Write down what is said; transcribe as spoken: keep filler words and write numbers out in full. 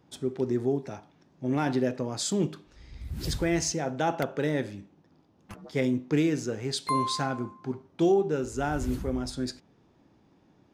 para eu poder voltar. Vamos lá, direto ao assunto? Vocês conhecem a Dataprev, que é a empresa responsável por todas as informações